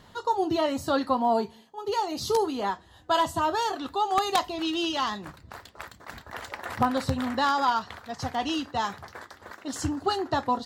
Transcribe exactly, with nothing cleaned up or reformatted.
No como un día de sol como hoy, un día de lluvia, para saber cómo era que vivían. Cuando se inundaba la Chacarita, el cincuenta por